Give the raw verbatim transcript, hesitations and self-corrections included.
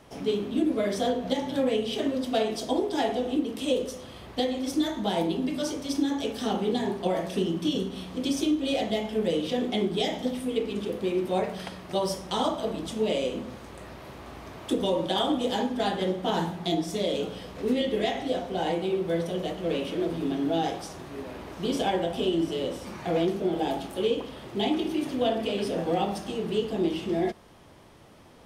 The Universal Declaration, which by its own title indicates that it is not binding because it is not a covenant or a treaty. It is simply a declaration, and yet the Philippine Supreme Court goes out of its way to go down the untrodden path and say, we will directly apply the Universal Declaration of Human Rights. These are the cases arranged chronologically. nineteen fifty-one case of Borowski v. Commissioner.